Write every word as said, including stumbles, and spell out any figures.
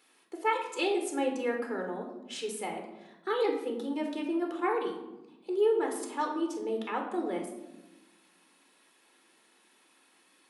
"The fact is, my dear Colonel," she said, "I am thinking of giving a party, and you must help me to make out the list."